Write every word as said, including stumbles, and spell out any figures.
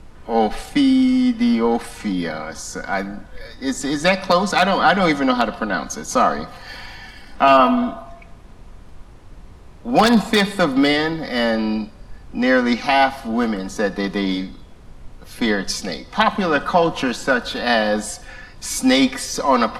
Ophidiophilus. I, is is that close? I don't I don't even know how to pronounce it. Sorry. Um, one fifth of men and nearly half women said that they feared snake. Popular culture such as snakes on a